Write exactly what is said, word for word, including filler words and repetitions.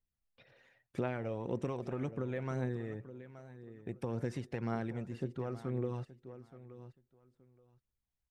Claro, otro, otro de los problemas de, de todo este sistema alimenticio actual son los